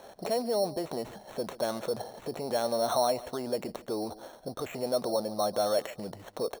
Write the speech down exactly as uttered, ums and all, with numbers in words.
"I came here on business," said Stamford, sitting down on a high three-legged stool and pushing another one in my direction with his foot.